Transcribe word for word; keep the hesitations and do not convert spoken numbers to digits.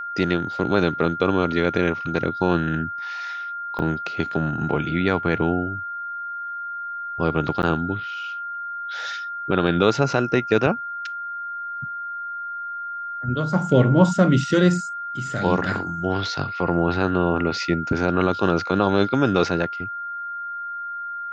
Tiene, fr- bueno, de pronto a lo mejor llega a tener frontera con, con, ¿qué? Con Bolivia o Perú, o de pronto con ambos. Bueno, Mendoza, Salta y ¿qué otra? Mendoza, Formosa, Misiones y Salta. Formosa, Formosa, no, lo siento, esa no la conozco. No, me voy con Mendoza, ya que.